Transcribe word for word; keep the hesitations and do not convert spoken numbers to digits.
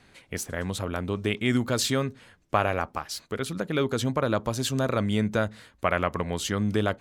Estaremos hablando de educación para la paz. Pero resulta que la educación para la paz es una herramienta para la promoción de la